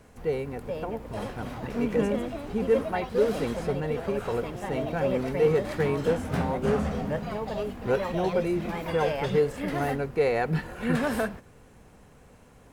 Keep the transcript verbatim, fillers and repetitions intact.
staying at the telephone company because mm-hmm. he didn't like losing so many people at the same time. I mean, they had trained us and all this, but nobody, but nobody fell for his line of gab.